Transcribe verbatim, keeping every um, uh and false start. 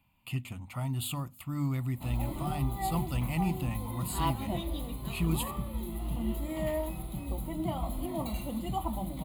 kitchen, trying to sort through everything and find something, anything worth saving. She was.